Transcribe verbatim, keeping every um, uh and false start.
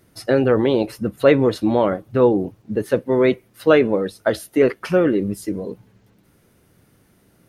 Undermix the flavors more, though the separate flavors are still clearly visible.